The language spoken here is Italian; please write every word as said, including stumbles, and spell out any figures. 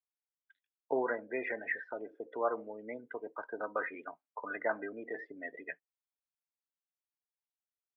Ora invece è necessario effettuare un movimento che parte dal bacino, con le gambe unite e simmetriche.